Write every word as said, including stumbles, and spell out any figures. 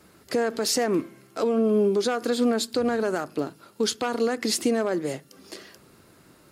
Que passem amb vosaltres una estona agradable. Us parla Cristina Vallvé.